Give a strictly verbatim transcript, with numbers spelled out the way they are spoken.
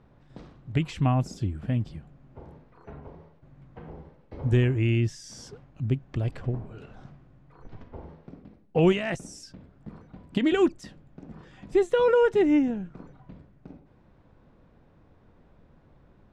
Big smiles to you. Thank you. There is a big black hole. Oh yes! Give me loot! There's no loot in here!